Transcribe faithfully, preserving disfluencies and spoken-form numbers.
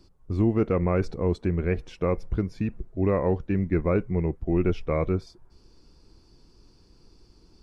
So wird er meist aus dem Rechtsstaatsprinzip oder auch dem Gewaltmonopol des Staates